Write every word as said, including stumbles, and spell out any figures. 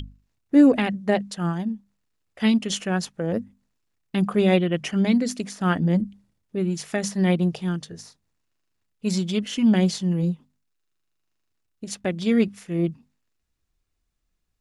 who at that time came to Strasbourg and created a tremendous excitement with his fascinating countess, his Egyptian masonry, his spagyric food,